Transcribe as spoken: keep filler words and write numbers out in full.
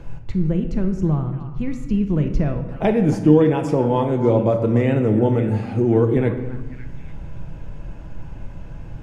To Leto's Law. Here's Steve Leto. I did the story not so long ago about the man and the woman who were in a